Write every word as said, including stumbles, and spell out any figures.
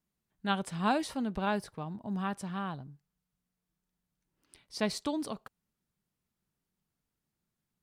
naar het huis van de bruid kwam om haar te halen. Zij stond elkaar